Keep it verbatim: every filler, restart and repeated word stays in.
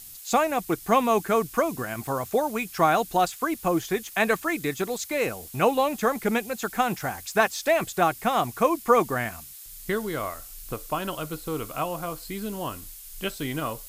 Sign up with promo code PROGRAM for a four-week trial plus free postage and a free digital scale. No long-term commitments or contracts. That's Stamps dot com, code PROGRAM. Here we are, the final episode of Owl House Season one. Just so you know,